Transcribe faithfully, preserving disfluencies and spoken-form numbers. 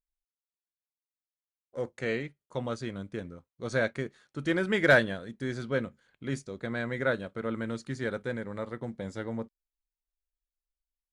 Ok, ¿cómo así? No entiendo. O sea, que tú tienes migraña y tú dices, bueno, listo, que me dé migraña, pero al menos quisiera tener una recompensa como...